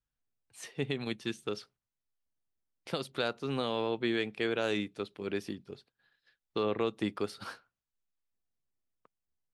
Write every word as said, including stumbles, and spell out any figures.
Sí, muy chistoso. Los platos no viven quebraditos, pobrecitos, todos roticos.